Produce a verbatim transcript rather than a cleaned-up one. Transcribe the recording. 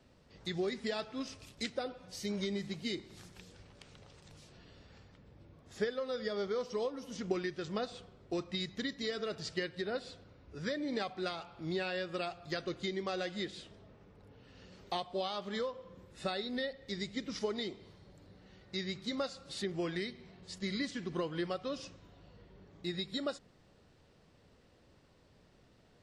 Η βοήθειά τους ήταν συγκινητική. Θέλω να διαβεβαιώσω όλους τους συμπολίτες μας ότι η τρίτη έδρα της Κέρκυρας δεν είναι απλά μια έδρα για το κίνημα αλλαγής. Από αύριο θα είναι η δική τους φωνή, η δική μας συμβολή στη λύση του προβλήματος, η δική μας